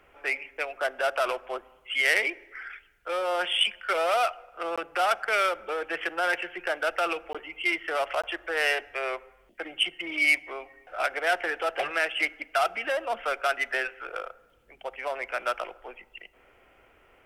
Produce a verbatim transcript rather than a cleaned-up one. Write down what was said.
să existe un candidat al opoziției și că dacă desemnarea acestui candidat al opoziției se va face pe principii agreate de toată lumea și echitabile, nu o să candidez împotriva unui candidat al opoziției.